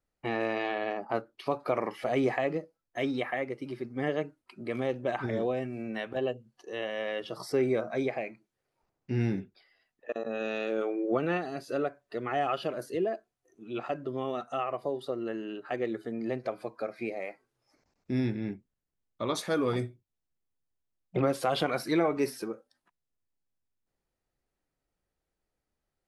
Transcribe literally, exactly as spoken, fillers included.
آه، هتفكر في اي حاجة، اي حاجة تيجي في دماغك، جماد بقى، امم حيوان، بلد، آه، شخصية، اي حاجة. امم آه، وانا اسألك معايا عشر اسئلة لحد ما اعرف اوصل للحاجة اللي في اللي انت مفكر فيها يعني. امم خلاص، حلوة دي. بس عشر اسئلة واجس بقى.